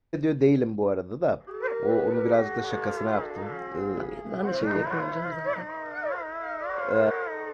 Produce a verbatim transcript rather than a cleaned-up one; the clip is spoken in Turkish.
ediyor değilim bu arada da. O onu birazcık da şakasına yaptım. Ee, ben de şaka yapıyorum canım zaten. E,